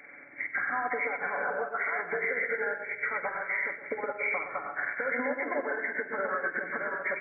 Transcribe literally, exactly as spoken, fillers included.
How does your what how this is going to provide support for her? There's multiple ways to put her to put her